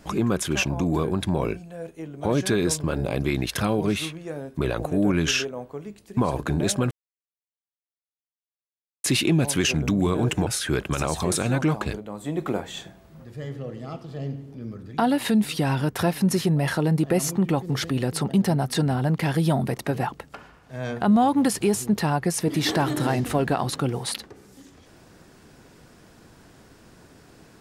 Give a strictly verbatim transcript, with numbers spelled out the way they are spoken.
auch immer zwischen Dur und Moll. Heute ist man ein wenig traurig, melancholisch, morgen ist man sich immer zwischen Dur und Moll, hört man auch aus einer Glocke. Alle fünf Jahre treffen sich in Mechelen die besten Glockenspieler zum internationalen Carillon-Wettbewerb. Am Morgen des ersten Tages wird die Startreihenfolge ausgelost.